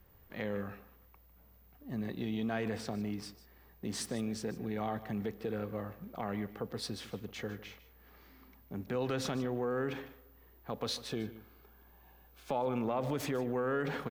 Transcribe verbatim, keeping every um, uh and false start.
error, and that you unite us on these these things that we are convicted of are, are your purposes for the church. And build us on your word. Help us to fall in love with your word.